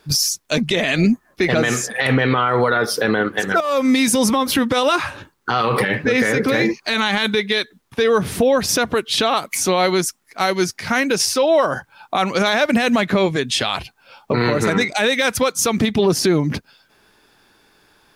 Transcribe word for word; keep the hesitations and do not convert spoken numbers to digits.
again because M M R. What else? M M R. So measles, mumps, rubella. Oh, okay. Basically, okay, okay. And I had to get. They were four separate shots, so I was I was kind of sore. On I haven't had my COVID shot, of mm-hmm. course. I think I think that's what some people assumed.